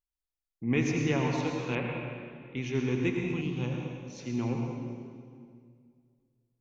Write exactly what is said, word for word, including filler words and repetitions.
Mais il y a un secret, et je le découvrirai, sinon...